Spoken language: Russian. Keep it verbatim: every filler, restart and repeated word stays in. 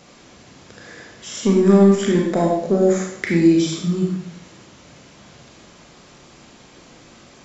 Семен Слепаков песни.